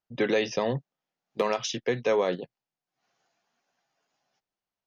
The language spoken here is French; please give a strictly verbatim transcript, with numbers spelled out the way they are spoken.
de Laysan dans l'archipel d'Hawaï.